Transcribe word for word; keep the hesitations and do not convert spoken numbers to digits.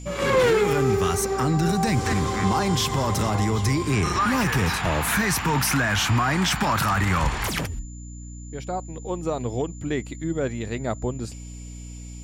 Hören, was andere denken. meinsportradio punkt de. Like it auf Facebook slash meinsportradio. Wir starten unseren Rundblick über die Ringer-Bundesliga.